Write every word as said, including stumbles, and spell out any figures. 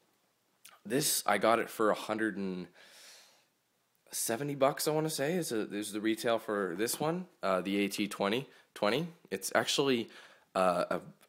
This, I got it for a hundred and seventy bucks, I want to say, is, a, is the retail for this one, uh, the A T twenty twenty. It's actually uh, a,